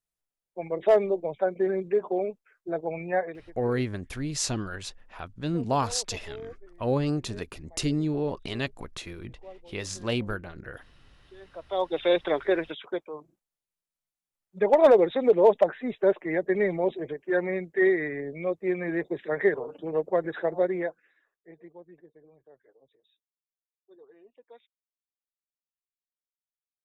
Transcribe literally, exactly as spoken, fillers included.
conversando constantemente con la comunidad L G B T. Or even three summers have been lost to him owing to the continual inquietude he has labored under. De acuerdo a la versión de los dos taxistas que ya tenemos, efectivamente eh, no tiene dejo extranjero, lo cual descartaría esta hipótesis que sería un extranjero. Así es. Bueno, en este caso